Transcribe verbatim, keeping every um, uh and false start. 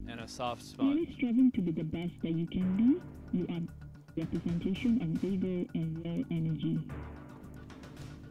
and a soft spot. You're striving to be the best that you can be. You are representation of vigor and rare energy.